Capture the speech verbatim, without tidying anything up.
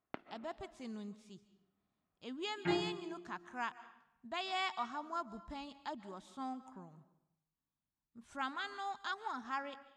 Ebepete no nti. Ewiem bɛyɛ nyinu kakra, bɛyɛ ɔhamu abupen aduoson kron. Mframa no ahoɔhare